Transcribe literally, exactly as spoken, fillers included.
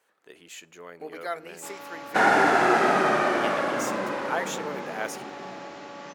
that he should join well, the Well, we got an E C three. Yeah, E C three. I actually wanted to ask you,